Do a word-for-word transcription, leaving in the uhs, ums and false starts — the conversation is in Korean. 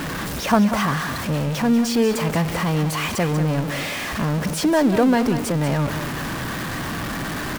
현타, 예, 현실 자각 타임 살짝 오네요. 아, 그렇지만 이런 말도 있잖아요.